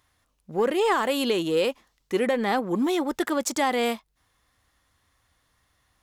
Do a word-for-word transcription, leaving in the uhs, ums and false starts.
ஒரே அறையிலேயே திருடன உண்மைய ஒத்துக்க வச்சுட்டாரே!